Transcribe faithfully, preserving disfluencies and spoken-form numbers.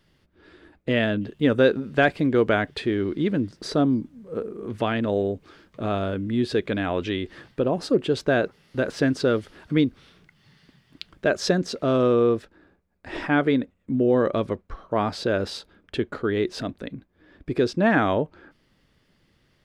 And, you know, that that can go back to even some uh, vinyl uh, music analogy, but also just that, that sense of, I mean, that sense of having more of a process to create something. Because now